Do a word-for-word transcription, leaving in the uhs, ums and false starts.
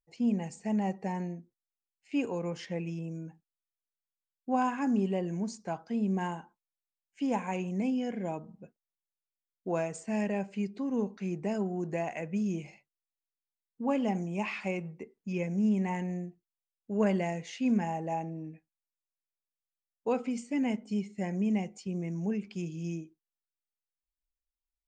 ثلاثين سنة في أورشليم، وعمل المستقيم في عيني الرب، وسار في طرق داود أبيه، ولم يحد يمينا ولا شمالا. وفي السنة الثامنة من ملكه